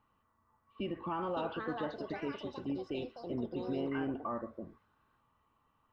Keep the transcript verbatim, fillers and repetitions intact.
See the chronological justification for these dates in the Pygmalion article.